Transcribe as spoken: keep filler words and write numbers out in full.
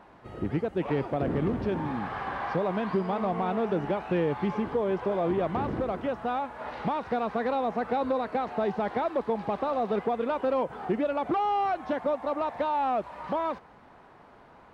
Y fíjate que para que luchen solamente un mano a mano, el desgaste físico es todavía más, pero aquí está Máscara Sagrada sacando la casta y sacando con patadas del cuadrilátero, y viene la plancha contra Black Cat. Más